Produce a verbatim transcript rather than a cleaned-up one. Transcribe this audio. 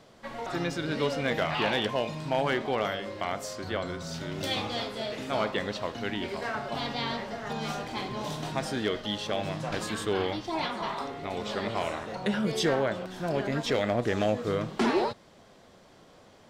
这边是不是都是那个、啊、点了以后猫会过来把它吃掉的食物？对对对。那我来点个巧克力好。大家注意是看哦。它是有低消吗？还是说？低消两百。那我选好了。哎、欸，还有酒哎，那我点酒然后给猫喝。